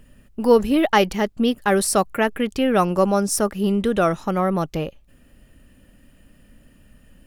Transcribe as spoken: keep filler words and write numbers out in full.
গভীৰ আধ্যাত্মিক আৰু চক্ৰাকৃতিৰ ৰংগমঞ্চক হিন্দু দৰ্শনৰ মতে